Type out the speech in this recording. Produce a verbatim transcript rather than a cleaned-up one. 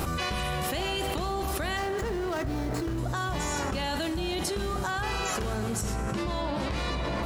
Faithful friends who are dear to us, gather near to us once more.